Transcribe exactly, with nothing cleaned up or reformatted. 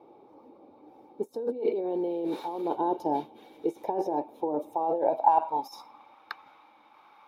The Soviet-era name Alma-Ata is Kazakh for "Father of Apples".